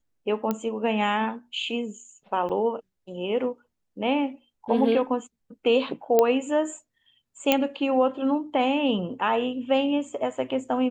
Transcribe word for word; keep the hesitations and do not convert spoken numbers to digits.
eu consigo ganhar X valor, dinheiro, né? Como que eu Uhum. consigo ter coisas, sendo que o outro não tem? Aí vem esse- essa questão